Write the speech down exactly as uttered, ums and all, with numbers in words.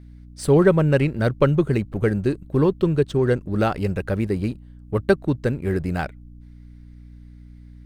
சோழ மன்னரின் நற்பண்புகளைப் புகழ்ந்து குலோத்துங்கச் சோழன் உலா என்ற கவிதையை ஒட்டக்கூத்தன் எழுதினார்.